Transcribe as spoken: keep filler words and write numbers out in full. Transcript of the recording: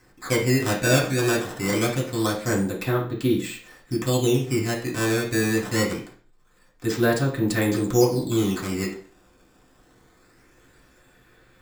So here's my birth, Your Majesty, a letter from my friend, the Count de Guiche, who told me he had the honor of being this lady. This letter contains important news, read it.